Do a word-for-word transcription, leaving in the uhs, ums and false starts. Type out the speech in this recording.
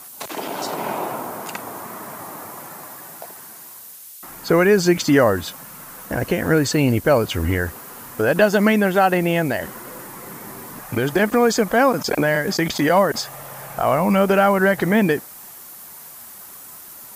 So it is sixty yards, and I can't really see any pellets from here, but that doesn't mean there's not any in there. There's definitely some pellets in there at sixty yards. I don't know that I would recommend it.